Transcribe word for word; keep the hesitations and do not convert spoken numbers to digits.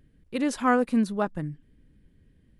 It is Harlequin's weapon.